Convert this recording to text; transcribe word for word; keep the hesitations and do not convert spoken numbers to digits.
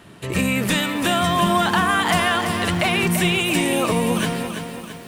Even though I am an eighteen-year-old